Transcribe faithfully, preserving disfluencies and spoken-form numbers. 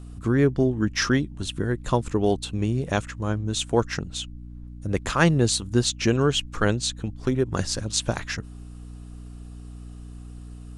agreeable retreat was very comfortable to me after my misfortunes, and the kindness of this generous prince completed my satisfaction.